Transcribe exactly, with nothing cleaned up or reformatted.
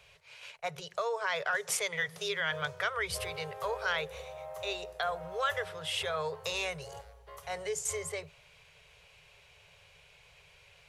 at the Ojai Arts Center Theater on Montgomery Street in Ojai, a, a wonderful show, Annie. And this is a